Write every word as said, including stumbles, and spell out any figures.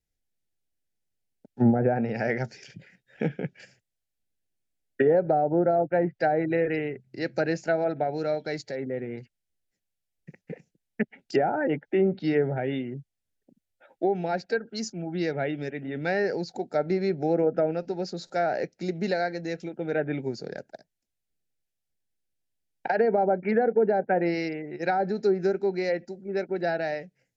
मजा नहीं आएगा फिर। ये बाबूराव का स्टाइल है रे। ये परेश रावल बाबूराव का स्टाइल है रे। क्या एक्टिंग की है भाई। वो मास्टरपीस मूवी है भाई मेरे लिए। मैं उसको कभी भी बोर होता हूँ ना तो बस उसका एक क्लिप भी लगा के देख लूं तो मेरा दिल खुश हो जाता है। अरे बाबा किधर को जाता रे। राजू तो इधर को गया है, तू किधर को जा रहा है।